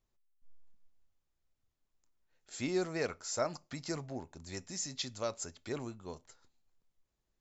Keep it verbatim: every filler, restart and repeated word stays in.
фейерверк санкт петербург две тысячи двадцать первый год